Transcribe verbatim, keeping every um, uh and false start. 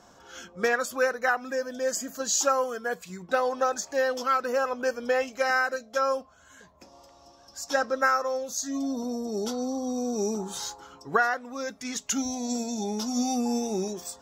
Man, I swear to God, I'm living this here for sure. And if you don't understand how the hell I'm living, man, you gotta go. Stepping out on shoes, riding with these tools.